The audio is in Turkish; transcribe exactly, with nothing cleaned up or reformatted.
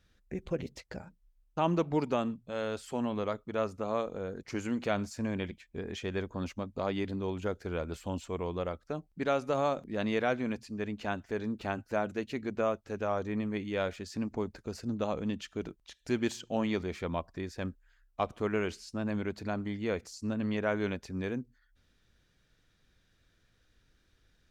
bir politika. Tam da buradan e, son olarak biraz daha e, çözümün kendisine yönelik e, şeyleri konuşmak daha yerinde olacaktır herhalde son soru olarak da. Biraz daha yani yerel yönetimlerin, kentlerin, kentlerdeki gıda tedariğinin ve İ H S'nin politikasının daha öne çıkar, çıktığı bir on yıl yaşamaktayız. Hem aktörler açısından hem üretilen bilgi açısından hem yerel yönetimlerin